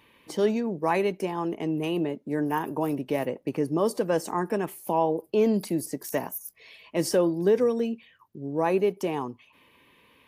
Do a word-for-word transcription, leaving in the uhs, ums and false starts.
Until you write it down and name it, you're not going to get it, because most of us aren't going to fall into success. And so literally write it down.